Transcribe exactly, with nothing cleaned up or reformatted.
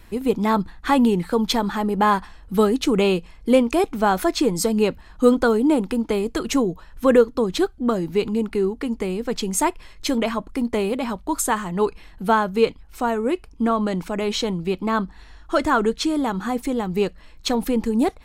Việt Nam hai không hai ba với chủ đề Liên kết và phát triển doanh nghiệp hướng tới nền kinh tế tự chủ vừa được tổ chức bởi Viện Nghiên cứu Kinh tế và Chính sách, Trường Đại học Kinh tế Đại học Quốc gia Hà Nội và Viện Friedrich Naumann Foundation Việt Nam. Hội thảo được chia làm hai phiên làm việc. Trong phiên thứ nhất,